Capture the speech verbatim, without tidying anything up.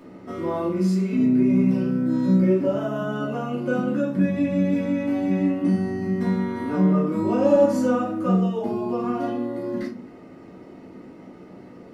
Huwag isipin, kailangang tanggapin na magluwag sa kalooban.